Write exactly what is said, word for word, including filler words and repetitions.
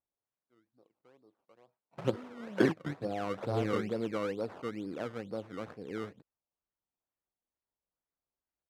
يعني بصراحة كان جامد أوي، بس للأسف بقى في الآخر إيه